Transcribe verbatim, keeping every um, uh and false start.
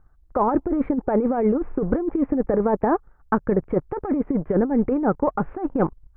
Corporation పనివాళ్లు శుభ్రం చేసిన తరువాత అక్కడ చెత్త పడేసే జనమంటే నాకు అసహ్యం.